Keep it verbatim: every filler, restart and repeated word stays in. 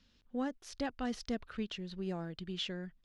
What step-by-step creatures we are, to be sure.